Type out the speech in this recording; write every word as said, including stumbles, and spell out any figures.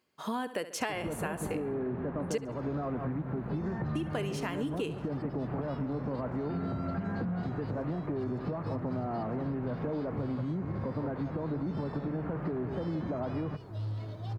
बहुत अच्छा एहसास है जब redémarre le plus vite possible. परेशानी के si on s'est confronté à une autre radio, tu sais très bien que le soir, quand on n'a rien de mieux à faire, ou l'après-midi, quand on a du temps de libre pour écouter ne serait-ce que cinq minutes la radio.